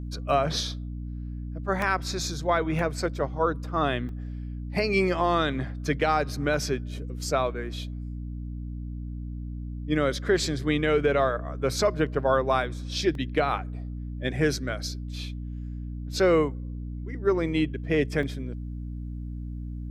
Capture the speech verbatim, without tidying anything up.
us. And perhaps this is why we have such a hard time hanging on to God's message of salvation. You know, as Christians, we know that our the subject of our lives should be God and His message. So we really need to pay attention to